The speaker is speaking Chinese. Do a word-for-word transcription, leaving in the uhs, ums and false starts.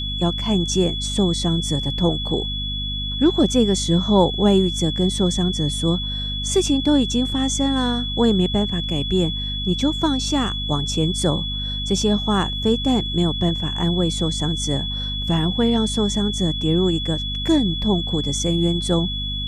要看见受伤者的痛苦。如果这个时候外遇者跟受伤者说，事情都已经发生了，我也没办法改变，你就放下往前走，这些话非但没有办法安慰受伤者，反而会让受伤者跌入一个更痛苦的深渊中。